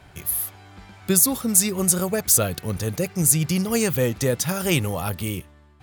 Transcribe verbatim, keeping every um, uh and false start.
Besuchen Sie unsere Website und entdecken Sie die neue Welt der Tareno A G.